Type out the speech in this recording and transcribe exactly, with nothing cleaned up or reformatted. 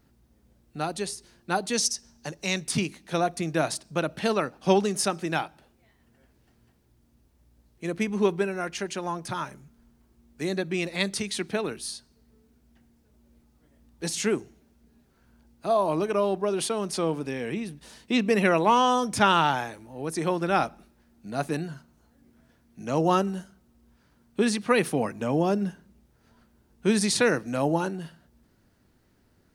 Not just, not just an antique collecting dust, but a pillar holding something up. You know, people who have been in our church a long time, they end up being antiques or pillars. It's true. Oh, look at old brother so-and-so over there. He's he's been here a long time. Well, what's he holding up? Nothing. No one. Who does he pray for? No one. Who does he serve? No one.